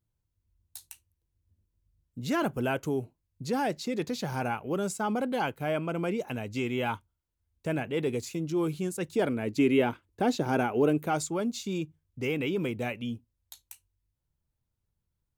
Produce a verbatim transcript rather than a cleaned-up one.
Jihar Filato jiha ce da ta shahara wurin samar da kayan marmari a Najeriya. Tana ɗaya daga cikin jihohin tsakiyar Najeriya, ta shahara wurin kasuwanci da yanayi mai daɗi.